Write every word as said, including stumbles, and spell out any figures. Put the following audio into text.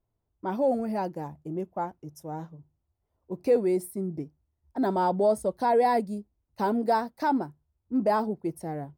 ma ha onwe ha ga-emekwa etu ahụ. Oke wee sị mbe, ana m agba ọsọ karịa gị ka m gaa, kama mbe ahụ kwetara